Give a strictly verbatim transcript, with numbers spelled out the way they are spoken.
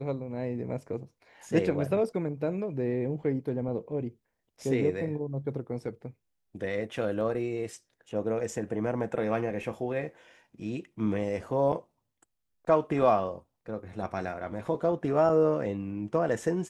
Hollow Knight y demás cosas. De Sí, hecho, me bueno. estabas comentando de un jueguito llamado Ori, que Sí, yo de, tengo uno que otro concepto. de hecho el Ori es- yo creo que es el primer Metroidvania que yo jugué y me dejó cautivado, creo que es la palabra. Me dejó cautivado en toda la esencia